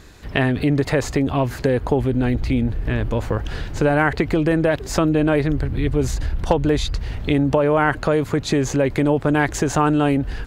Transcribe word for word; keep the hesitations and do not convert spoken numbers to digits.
Um, in the testing of the COVID nineteen uh, buffer. So that article then that Sunday night, it was published in BioArchive, which is like an open access online